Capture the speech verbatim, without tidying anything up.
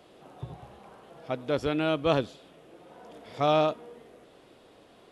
حدثنا بهز حا